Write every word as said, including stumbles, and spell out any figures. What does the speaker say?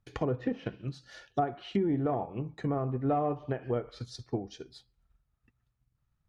politicians like Huey Long commanded large networks of supporters.